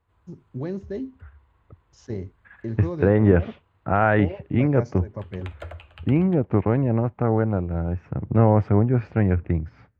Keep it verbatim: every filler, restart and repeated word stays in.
Wednesday, C. El juego de Stranger. Tronos Ay, o La Inga Casa tú. de Papel. Inga tu roña, no está buena la esa. No, según yo es Stranger Things.